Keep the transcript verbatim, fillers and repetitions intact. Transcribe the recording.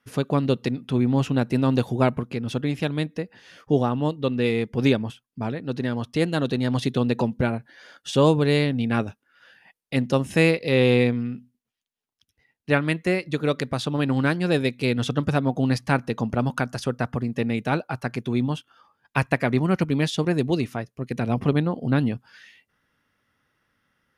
fue cuando ten, tuvimos una tienda donde jugar, porque nosotros inicialmente jugábamos donde podíamos, ¿vale? No teníamos tienda, no teníamos sitio donde comprar sobre ni nada. Entonces, eh, realmente yo creo que pasó más o menos un año desde que nosotros empezamos con un Starter, compramos cartas sueltas por internet y tal, hasta que tuvimos, hasta que abrimos nuestro primer sobre de Buddy Fight, porque tardamos por lo menos un año.